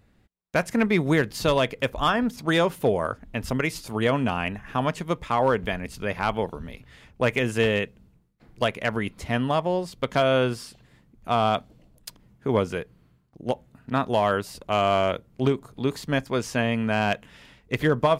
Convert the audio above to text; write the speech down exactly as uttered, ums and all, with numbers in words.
That's going to be weird. So, like, if I'm three oh four and somebody's three oh nine, how much of a power advantage do they have over me? Like, is it, like, every ten levels? Because, uh, who was it? L- not Lars. Uh, Luke. Luke Smith was saying that if you're above